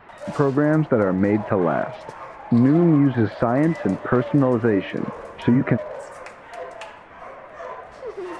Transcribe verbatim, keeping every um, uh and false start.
Programs that are made to last. Noom uses science and personalization, so you can